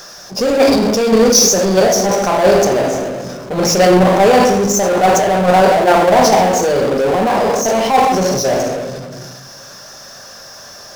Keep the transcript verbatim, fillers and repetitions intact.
كاين إمكانية شي تغييرات في هذه القضايا الثلاث، ومن خلال المعطيات المتسربات على على مراجعة الدوامة أو التصريحات اللي خرجات.